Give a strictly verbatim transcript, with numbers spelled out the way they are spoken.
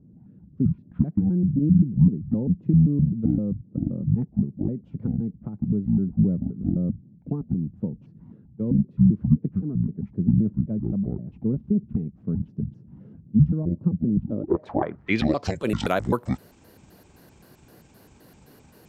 We recommend me really go to the, the, the Mac group, right? Chiconic, Pocket Wizard, whoever, the Quantum folks. Go to the camera makers, because if you think I got a bias, go to Think Tank, for instance. These are all companies. Uh, That's right. These are all companies that I've worked with.